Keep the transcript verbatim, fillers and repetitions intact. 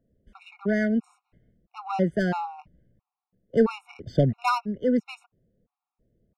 Rounds. It was, uh, it was, sorry, it was